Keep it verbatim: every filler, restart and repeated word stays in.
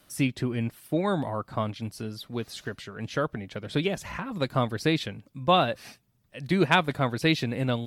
seek to inform our consciences with Scripture and sharpen each other. So yes, have the conversation, but do have the conversation in a